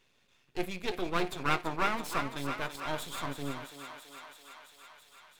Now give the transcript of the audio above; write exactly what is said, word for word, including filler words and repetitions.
If you get the right to wrap around something, that's also something else.